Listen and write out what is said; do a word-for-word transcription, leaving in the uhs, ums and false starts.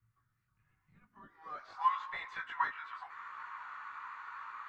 Slow speed situations.